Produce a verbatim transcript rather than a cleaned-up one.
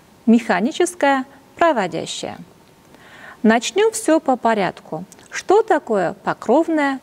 Механическое проводящее. Начнем все по порядку. Что такое покровное